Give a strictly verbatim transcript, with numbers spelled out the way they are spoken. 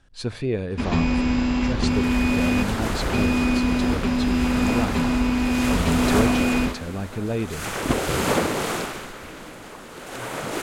Sophia Ivanova, dressed in her nice clothes, was ready to run, to educate her like a lady.